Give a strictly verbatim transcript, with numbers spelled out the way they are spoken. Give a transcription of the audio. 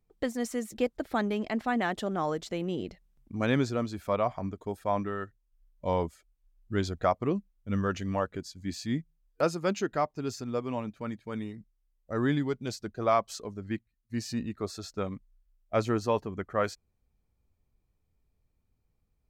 businesses get the funding and financial knowledge they need. My name is Ramzi Farah. I'm the co-founder of Razor Capital, an emerging markets V C. As a venture capitalist in Lebanon in twenty twenty, I really witnessed the collapse of the V C ecosystem as a result of the crisis.